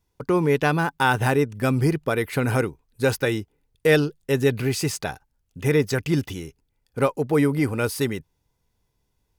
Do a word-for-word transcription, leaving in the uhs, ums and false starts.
अटोमेटामा आधारित गम्भीर परीक्षणहरू, जस्तै एल एजेड्रेसिस्टा, धेरै जटिल थिए र उपयोगी हुन सीमित।